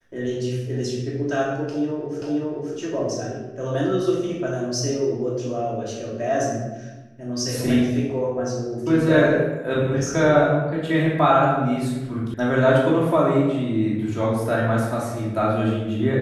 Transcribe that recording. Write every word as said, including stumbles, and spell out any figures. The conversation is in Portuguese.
Ele, dif- eles dificultaram um pouquinho o, pouquinho o futebol, sabe? Pelo menos o FIFA, né? Não sei o, o outro lá, o, acho que é o PES, né? Eu não sei como é que Sim. ficou, mas o Pois é, FIFA eu começou. nunca, nunca tinha reparado nisso, porque, na verdade, quando eu falei de dos jogos estarem mais facilitados hoje em dia,